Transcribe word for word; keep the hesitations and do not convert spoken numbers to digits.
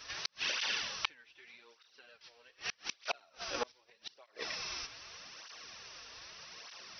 tuner studio setup on it. Uh, so I'll go ahead and start it.